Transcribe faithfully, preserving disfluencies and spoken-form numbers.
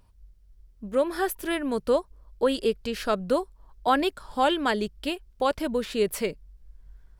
ব্রহ্মাস্ত্রের মতো ওই একটি শব্দ অনেক হল মালিককে পথে বসিয়েছে।